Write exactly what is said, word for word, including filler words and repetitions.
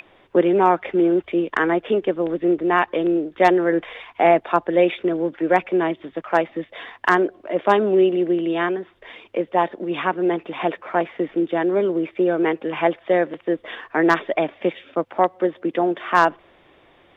within our community, and I think if it was in the na- in general uh, population, it would be recognised as a crisis. And if I'm really, really honest, is that we have a mental health crisis in general. We see our mental health services are not uh, fit for purpose. We don't have